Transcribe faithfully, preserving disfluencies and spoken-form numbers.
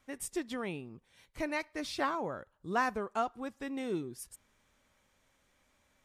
It's to dream. Connect the shower. Lather up with the news.